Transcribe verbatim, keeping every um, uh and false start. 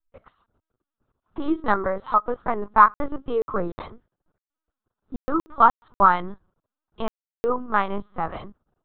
These numbers help us find the factors of the equation, u plus one and u minus seven.